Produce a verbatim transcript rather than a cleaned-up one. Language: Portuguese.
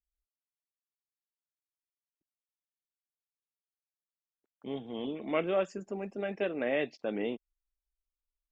Uhum. Mas eu assisto muito na internet também.